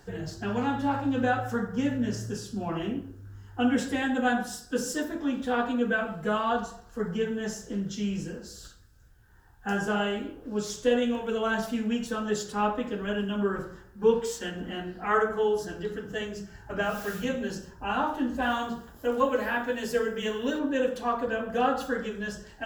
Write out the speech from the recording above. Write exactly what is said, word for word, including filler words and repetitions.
Now, when I'm talking about forgiveness this morning, understand that I'm specifically talking about God's forgiveness in Jesus. As I was studying over the last few weeks on this topic and read a number of books and, and articles and different things about forgiveness, I often found that what would happen is there would be a little bit of talk about God's forgiveness and